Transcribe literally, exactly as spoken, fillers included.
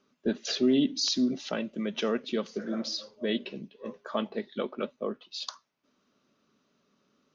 The three soon find the majority of the rooms vacant and contact local authorities.